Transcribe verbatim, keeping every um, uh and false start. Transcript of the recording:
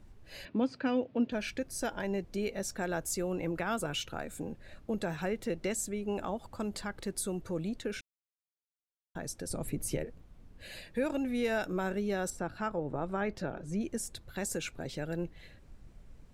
Moskau unterstütze eine Deeskalation im Gazastreifen, unterhalte deswegen auch Kontakte zum politischen, heißt es offiziell. Hören wir Maria Sacharowa weiter. Sie ist Pressesprecherin